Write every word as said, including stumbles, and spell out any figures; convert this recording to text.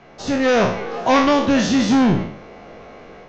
Seigneur, au nom de Jésus,